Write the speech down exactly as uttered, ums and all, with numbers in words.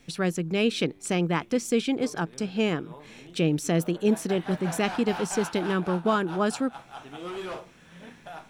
resignation, saying that decision is up to him. James says the incident with executive assistant number one was reported.